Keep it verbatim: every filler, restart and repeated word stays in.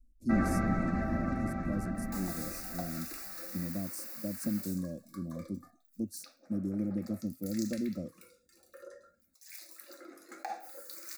peace, His presence through this, and you know that's that's something that you know I think looks maybe a little bit different for everybody, but